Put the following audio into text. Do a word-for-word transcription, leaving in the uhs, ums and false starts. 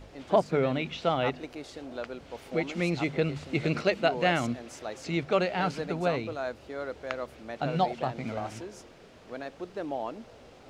hopper on each side, which means you can you can clip that down, so you've got it out of the way I have here a pair of and not flapping around. When I put them on,